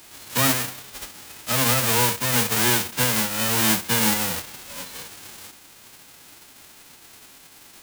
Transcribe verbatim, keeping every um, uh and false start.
twenty. I don't have the whole twenty, but here's ten, and I owe you ten more.